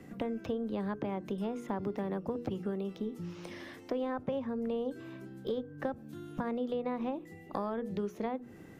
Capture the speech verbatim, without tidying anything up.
Important thing यहाँ पे आती है साबूदाना को भिगोने की। तो यहाँ पे हमने एक कप पानी लेना है और दूसरा